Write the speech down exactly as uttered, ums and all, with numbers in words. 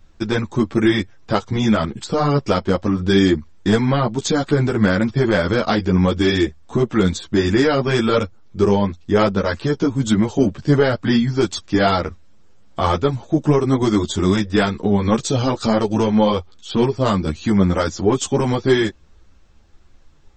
den köpüri takminan üç sagatlap yapyldy. Emma bu çäklendirmäniň sebäbi aýdylmady. Köplenç beýle ýagdaýlar dron ýa-da raketa hüjümi howpy sebäpli ýüze çykýar. Adam hukuklaryna gözegçilik edýän onarça halkary gurama, şol sanda Human Rights Watch guramasy